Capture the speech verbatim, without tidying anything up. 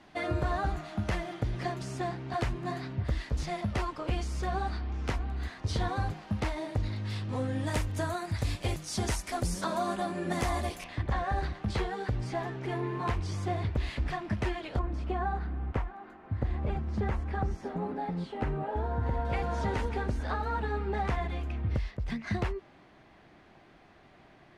내 맘을 감싸 안아 채우고 있어. 처음엔 몰랐던 It just comes automatic. 아주 작은 몸짓에 감각들이 움직여. It just comes so natural. It just comes automatic. 단 한